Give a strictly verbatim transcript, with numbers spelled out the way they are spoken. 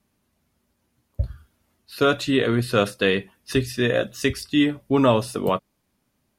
Thirty every Thursday, sixty at sixty, who knows what?